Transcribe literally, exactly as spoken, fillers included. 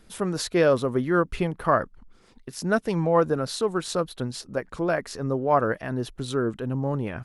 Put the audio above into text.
from the scales of a European carp. It's nothing more than a silver substance that collects in the water and is preserved in ammonia.